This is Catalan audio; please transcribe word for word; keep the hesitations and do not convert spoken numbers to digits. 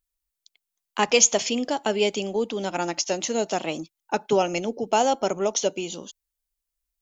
Aquesta finca havia tingut una gran extensió de terreny, actualment ocupada per blocs de pisos.